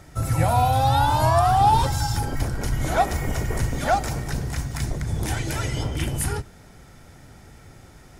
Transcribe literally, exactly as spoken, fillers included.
よーしよっよっいつ